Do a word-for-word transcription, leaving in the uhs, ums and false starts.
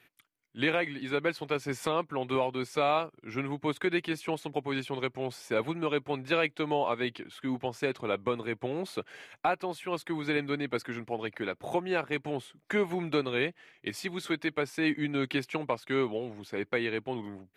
Les règles, Isabelle, sont assez simples. En dehors de ça, je ne vous pose que des questions sans proposition de réponse. C'est à vous de me répondre directement avec ce que vous pensez être la bonne réponse. Attention à ce que vous allez me donner parce que je ne prendrai que la première réponse que vous me donnerez. Et si vous souhaitez passer une question parce que bon, vous ne savez pas y répondre ou vous